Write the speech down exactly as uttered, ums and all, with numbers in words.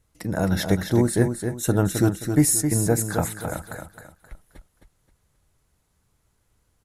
in einer Steckdose, sondern führt bis in das Kraftwerk.